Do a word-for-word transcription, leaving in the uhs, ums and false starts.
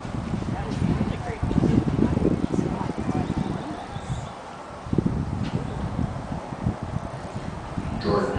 Jordan.